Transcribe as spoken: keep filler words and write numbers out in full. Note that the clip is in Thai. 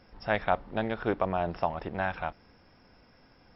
ใช่ครับนั่นก็คือประมาณสองอาทิตย์หน้าครับ